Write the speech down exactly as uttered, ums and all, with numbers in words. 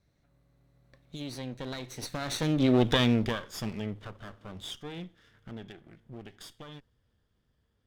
Using the latest version, you will then get something pop up on screen, and it would explain